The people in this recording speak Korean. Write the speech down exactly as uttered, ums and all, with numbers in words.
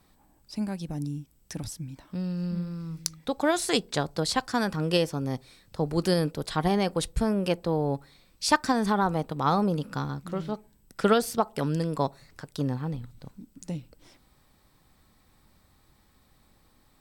생각이 많이 들었습니다. 음, 또 그럴 수 있죠. 또 시작하는 단계에서는 더 뭐든 또 잘 해내고 싶은 게 또 시작하는 사람의 또 마음이니까 그럴, 수, 그럴 수밖에 없는 것 같기는 하네요. 또. 네.